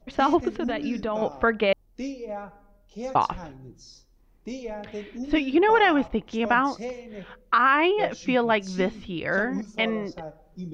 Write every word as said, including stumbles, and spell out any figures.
yourself so that you don't forget off. So you know what I was thinking about? I feel like this year, and